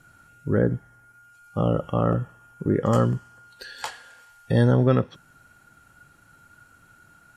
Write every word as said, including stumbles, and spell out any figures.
red, R R, rearm, and I'm gonna